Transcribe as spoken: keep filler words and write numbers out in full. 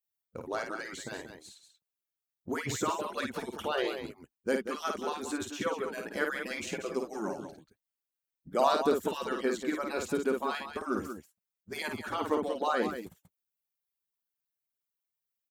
of Latter-day Saints. We solemnly proclaim that God loves His children in every nation of the world. God the Father has given us the divine birth, the incomparable life,